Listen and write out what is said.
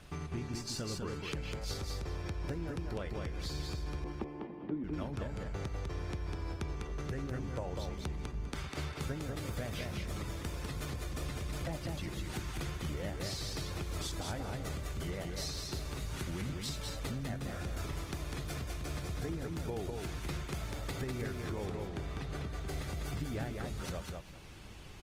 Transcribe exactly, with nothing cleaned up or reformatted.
biggest celebrations. They are players. Do you know them? They are bossy. They are fashion. Attitude, yes. Style, yes. Winners, never. They are bold. They are gold. The icons of